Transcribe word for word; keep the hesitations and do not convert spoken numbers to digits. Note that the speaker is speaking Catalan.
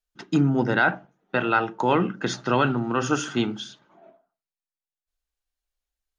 immoderat per l'alcohol que es troba en nombrosos films.